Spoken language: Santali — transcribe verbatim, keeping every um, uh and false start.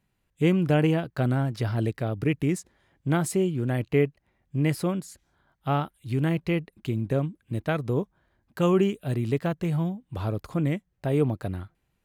ᱮᱢ ᱫᱟᱲᱮᱭᱟᱜ ᱠᱟᱱᱟ, ᱡᱟᱦᱟᱸᱞᱮᱠᱟ ᱵᱨᱤᱴᱤᱥ ᱱᱟᱥᱮ ᱤᱭᱩᱱᱟᱭᱴᱮᱰ ᱱᱮᱥᱚᱱᱥ ᱟᱜ ᱤᱭᱩᱱᱟᱭᱴᱮᱰ ᱠᱤᱸᱜᱰᱚᱢ ᱱᱮᱛᱟᱨ ᱫᱚ ᱠᱟᱹᱣᱰᱤ ᱟᱹᱨᱤ ᱞᱮᱠᱟᱛᱮ ᱦᱚᱸ ᱵᱷᱟᱨᱚᱛ ᱠᱷᱚᱱᱮ ᱛᱟᱭᱚᱢ ᱟᱠᱟᱱᱟ ᱾